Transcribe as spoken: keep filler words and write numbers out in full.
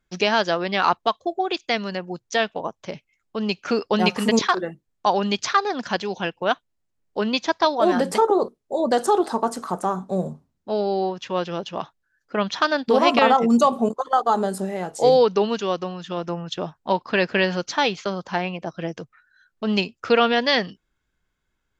두 개 하자. 왜냐면 아빠 코골이 때문에 못 잘 것 같아. 언니 그 언니 야, 근데 그건 차 그래. 아, 언니 차는 가지고 갈 거야? 언니 차 타고 어, 가면 내 안 돼? 차로, 어, 내 차로 다 같이 가자. 어. 오, 좋아, 좋아, 좋아. 그럼 차는 또 너랑 나랑 해결됐고. 운전 번갈아 가면서 해야지. 오, 너무 좋아, 너무 좋아, 너무 좋아. 어, 그래. 그래서 차 있어서 다행이다, 그래도. 언니, 그러면은